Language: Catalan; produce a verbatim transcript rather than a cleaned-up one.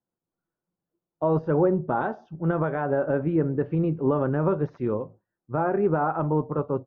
El següent pas, una vegada havíem definit la navegació, va arribar amb el prototip.